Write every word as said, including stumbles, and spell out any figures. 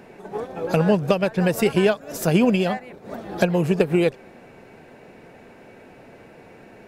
المنظمات المسيحية الصهيونية الموجودة في الولايات